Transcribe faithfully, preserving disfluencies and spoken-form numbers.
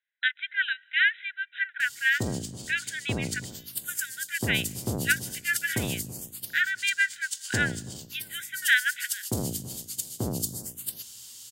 आथिखालाव गासैबो फानग्राफ्रा गावसोरनि बेसादखौ फोसावनो थाखाय लाउडस्पिकार बाहायो आरो बे बाथ्राखौ आं इन्जुरसिम लाना थाङो।